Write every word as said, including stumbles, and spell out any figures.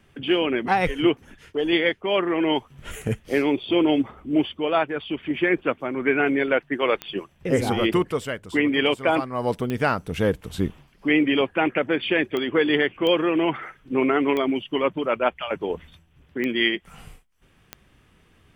ragione, perché lui, quelli che corrono e non sono muscolati a sufficienza fanno dei danni alle articolazioni. Esatto. E soprattutto, certo, quindi soprattutto se lo fanno una volta ogni tanto, certo, sì. Quindi l'ottanta per cento di quelli che corrono non hanno la muscolatura adatta alla corsa. Quindi